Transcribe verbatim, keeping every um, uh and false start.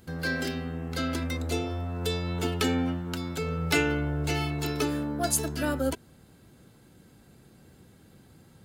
What's the problem?